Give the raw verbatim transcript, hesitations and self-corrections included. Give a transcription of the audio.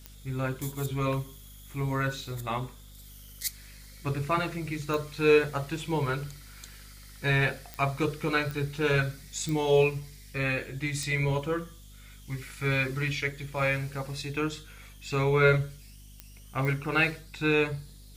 he took as well fluorescent lamp. But the funny thing is that uh, at this moment uh, I've got connected a small uh, D C motor with uh, bridge rectifier and capacitors. So uh, I will connect uh,